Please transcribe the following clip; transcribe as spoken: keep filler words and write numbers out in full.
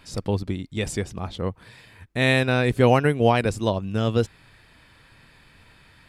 supposed to be Yes Yes Marshall. And uh, if you're wondering why there's a lot of nervous